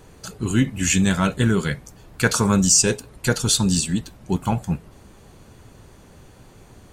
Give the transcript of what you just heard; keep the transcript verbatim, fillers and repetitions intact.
rue du Général Helleret, quatre-vingt-dix-sept, quatre cent dix-huit au Tampon